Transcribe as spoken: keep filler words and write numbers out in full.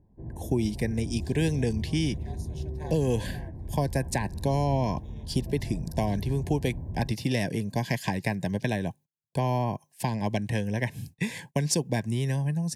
คุยกันในอีกเรื่องนึงที่เออพอจะจัดก็คิดไปถึงตอนที่เพิ่งพูดไปอาทิตย์ที่แล้วเองก็คล้ายๆกันแต่ไม่เป็นไรหรอกก็ฟังเอาบันเทิงแล้วกันวันศุกร์แบบนี้เนาะไม่ต้อง